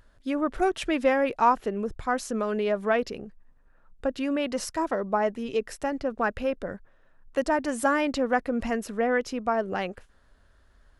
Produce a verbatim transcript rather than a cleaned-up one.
You reproach me very often with parsimony of writing, but you may discover by the extent of my paper that I design to recompense rarity by length.